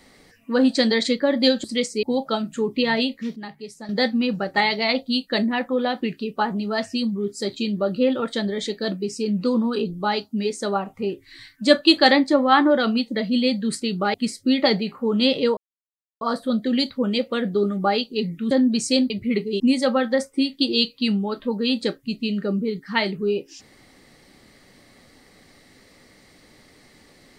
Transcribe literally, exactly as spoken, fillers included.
वहीं चंद्रशेखर देव दूसरे से को कम चोटें आई। घटना के संदर्भ में बताया गया है कि कन्हाटोला पिटकेपार निवासी मृत सचिन बघेल और चंद्रशेखर बिसेन दोनों एक बाइक में सवार थे, जबकि करण चौहान और अमित रहीले दूसरी बाइक की स्पीड अधिक होने एवं असंतुलित होने पर दोनों बाइक एक दूसरे बिसेन में भिड़ गई। इतनी जबरदस्त थी कि एक की मौत हो गई जबकि तीन गंभीर घायल हुए।